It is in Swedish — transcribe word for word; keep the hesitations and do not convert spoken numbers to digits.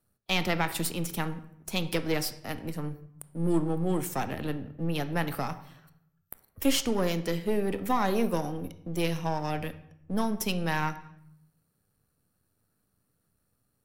anti-vaxxers inte kan tänka på deras liksom, mormor och morfar eller medmänniska, förstår jag inte hur varje gång det har någonting med